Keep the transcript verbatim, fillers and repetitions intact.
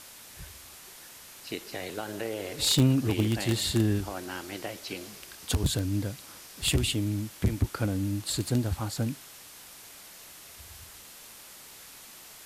心如果一直是走神的，修行并不可能是真的发生。